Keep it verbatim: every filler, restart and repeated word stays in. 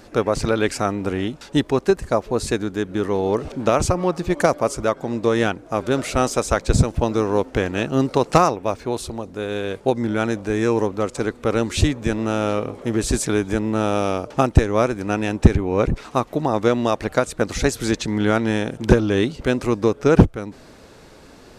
pe Vasile Alexandrii. Ipotetic a fost sediu de birouri, dar s-a modificat față de acum doi ani. Avem șansa să accesăm fonduri europene. În total va fi o sumă de opt milioane de euro, doar să recuperăm și din uh, investițiile din uh, anterioare, din anii anteriori. Acum avem aplicații pentru șaisprezece milioane de lei pentru dotări, pentru